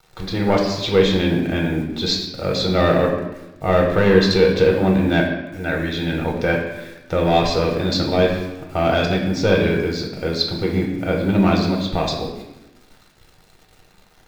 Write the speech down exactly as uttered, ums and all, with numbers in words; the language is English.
continue to watch the situation and, and just uh, send our, our our prayers to, to everyone in that in that region, and hope that the loss of innocent life, uh, as Nathan said, is, is completely is minimized as much as possible.